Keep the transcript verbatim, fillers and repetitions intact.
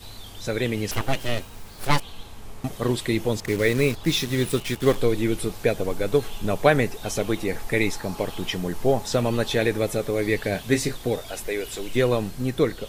Со времени русско-японской войны тысяча девятьсот четвёртого — девятьсот пятого годов на память о событиях в корейском порту Чемульпо в самом начале двадцатого века до сих пор остается уделом не только